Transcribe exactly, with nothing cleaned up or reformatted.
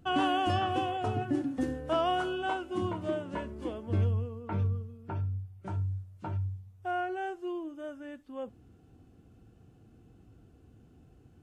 a la duda de tu amor, a la duda de tu amor.